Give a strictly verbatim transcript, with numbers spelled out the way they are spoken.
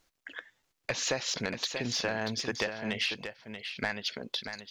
Assessment, Assessment concerns, concerns the definition, definition management, management